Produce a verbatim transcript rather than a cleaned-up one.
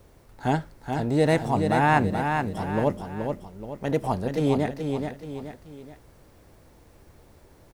ฮะแทนที่จะได้ผ่อนบ้านบ้านผ่อนรถผ่อนรถผ่อนรถไม่ได้ผ่อนสักทีเนี้ยทีเนี้ยทีเนี้ยทีเนี้ย